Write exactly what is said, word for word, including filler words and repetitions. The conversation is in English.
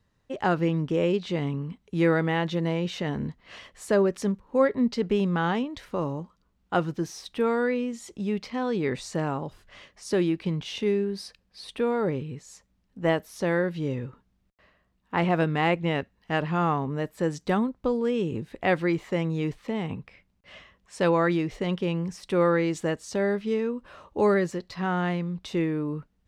of engaging your imagination. So it's important to be mindful of the stories you tell yourself so you can choose stories that serve you. I have a magnet at home that says, "Don't believe everything you think." So are you thinking stories that serve you, or is it time to